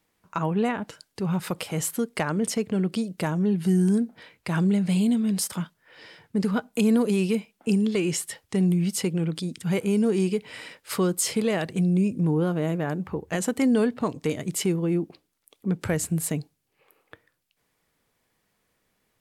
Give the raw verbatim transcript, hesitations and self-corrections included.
aflært, du har forkastet gammel teknologi, gammel viden, gamle vanemønstre. Men du har endnu ikke indlæst den nye teknologi. Du har endnu ikke fået tillært en ny måde at være i verden på. Altså det nulpunkt der i teori med presencing.